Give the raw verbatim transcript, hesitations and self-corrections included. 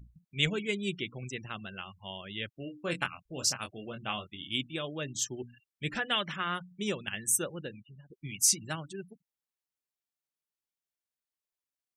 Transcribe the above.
你会愿意给空间他们啦，齁，也不会打破砂锅问到底，一定要问出你看到他面有难色，或者你听他的语气，你知道就是不